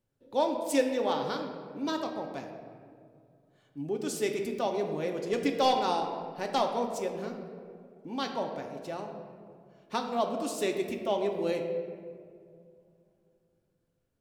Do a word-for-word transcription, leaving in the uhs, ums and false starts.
講真嘅話嚇，唔係當講白，唔會都寫嘅鐵當嘅妹，或者有鐵當nào係當講真嚇，唔係講白嘅cháu，嚇我唔會都寫嘅鐵當嘅妹。